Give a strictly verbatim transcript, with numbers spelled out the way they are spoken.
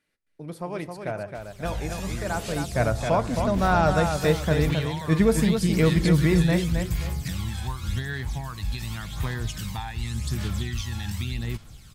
Um dos favoritos, cara. Não, esse não esperato aí, cara. Só a questão da, da estética dele. Eu digo assim, que eu vi três vezes, né?